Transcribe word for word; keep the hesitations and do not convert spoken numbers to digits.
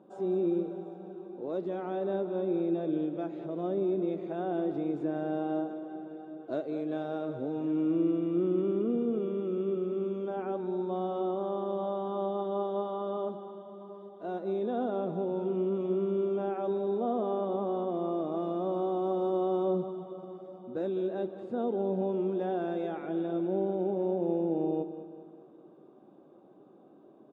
وجعل بين البحرين حاجزا أإله مع الله أإله مع الله بل أكثرهم لا يعلمون